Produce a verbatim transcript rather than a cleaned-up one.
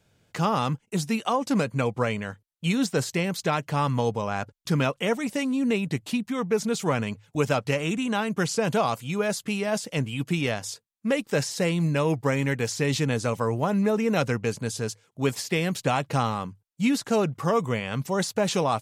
Com is the ultimate no-brainer. Use the Stamps dot com mobile app to mail everything you need to keep your business running with up to eighty-nine percent off U S P S and U P S. Make the same no-brainer decision as over one million other businesses with Stamps dot com. Use code PROGRAM for a special offer.